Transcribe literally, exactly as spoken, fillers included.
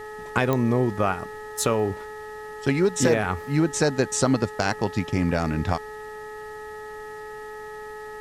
I don't know that. So, so you had said yeah. you had said that some of the faculty came down and talked.